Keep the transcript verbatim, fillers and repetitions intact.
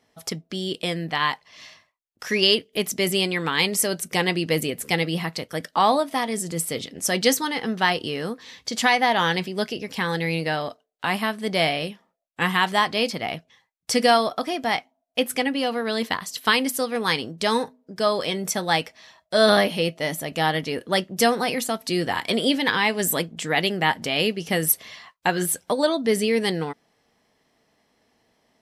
to be in that create, it's busy in your mind. So it's going to be busy. It's going to be hectic. Like all of that is a decision. So I just want to invite you to try that on. If you look at your calendar and you go, I have the day, I have that day today, to go, okay, but it's going to be over really fast. Find a silver lining. Don't go into like, oh, I hate this. I got to do, like, don't let yourself do that. And even I was like dreading that day because I was a little busier than normal.